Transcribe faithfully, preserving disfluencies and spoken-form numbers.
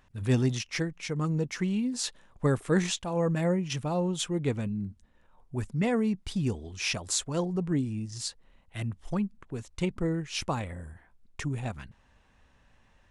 the village church among the trees, where first our marriage vows were given, with merry peals shall swell the breeze, and point with taper spire to heaven.